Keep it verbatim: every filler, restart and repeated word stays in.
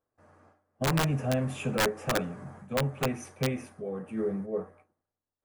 How many times should I tell you, don't play spaceball during work.